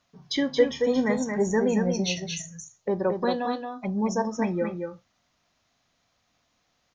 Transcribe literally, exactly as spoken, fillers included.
Two big famous Brazilian musicians, Pedro Bueno and Mozart Mello.